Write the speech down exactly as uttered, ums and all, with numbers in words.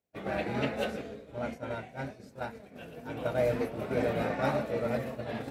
melaksanakan islah antara R T dengan kelurahan